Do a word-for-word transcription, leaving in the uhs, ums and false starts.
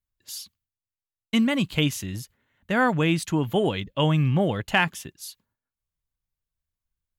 In many cases, there are ways to avoid owing more taxes.